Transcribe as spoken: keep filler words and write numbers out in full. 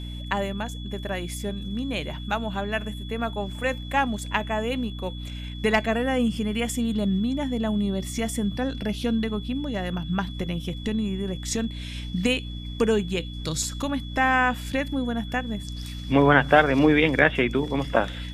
además de tradición minera. Vamos a hablar de este tema con Fred Camus, académico de la carrera de Ingeniería Civil en Minas de la Universidad Central Región de Coquimbo y además máster en Gestión y Dirección de Proyectos. ¿Cómo está, Fred? Muy buenas tardes. Muy buenas tardes, muy bien, gracias. ¿Y tú cómo estás?